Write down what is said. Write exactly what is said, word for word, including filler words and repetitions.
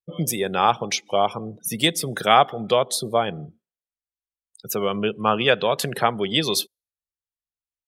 sie ihr nach und sprachen, sie geht zum Grab, um dort zu weinen. Als aber Maria dorthin kam, wo Jesus war,